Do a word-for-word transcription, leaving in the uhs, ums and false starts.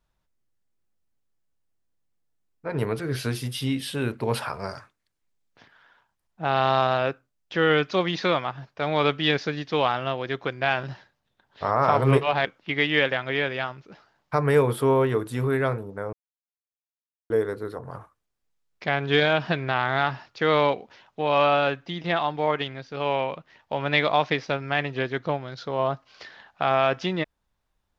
那你们这个实习期是多长啊？啊、就是做毕设嘛，等我的毕业设计做完了，我就滚蛋了，啊，差他没不多还一个月两个月的样子。他没有说有机会让你能累的这种吗？感觉很难啊！就我第一天 onboarding 的时候，我们那个 office 的 manager 就跟我们说，呃，今年。